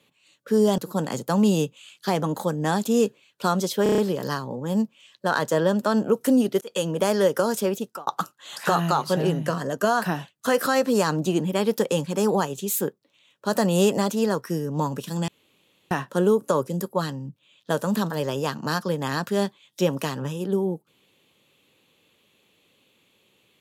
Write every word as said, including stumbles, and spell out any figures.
เพื่อนทุกคนอาจจะต้องมีใครบางคนเนาะที่พร้อมจะช่วยเหลือเราเพราะฉะนั้นเราอาจจะเริ่มต้นลุกขึ้นยืนด้วยตัวเองไม่ได้เลยก็ใช้วิธีเกาะเกาะเกาะคนอื่นก่อนแล้วก็ค่อยๆพยายามยืนให้ได้ด้วยตัวเองให้ได้ไวที่สุดเพราะตอนนี้หน้าที่เราคือมองไปข้างหน้าพอลูกโตขึ้นทุกวันเราต้องทำอะไรหลายอย่างมากเลยนะเพื่อเตรียมการไว้ให้ลูก